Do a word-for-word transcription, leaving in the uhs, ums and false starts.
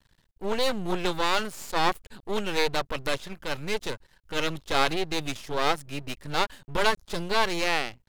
उ'नें मुल्लवान साफ्ट हुनरै दा प्रदर्शन करने च कर्मचारियें दे विश्वास गी दिक्खना बड़ा चंगा रेहा ऐ।